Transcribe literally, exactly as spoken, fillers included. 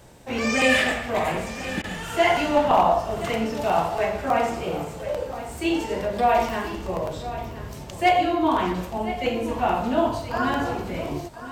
Being raised with Christ, set your heart on things above, where Christ is, seated at the right hand of God. Set your mind on things above, not on earthly things.